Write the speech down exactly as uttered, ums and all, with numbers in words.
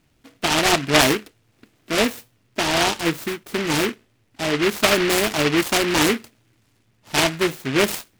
Tara Bright. Yes, Tara, I see tonight. I wish I may, I wish I might have this wish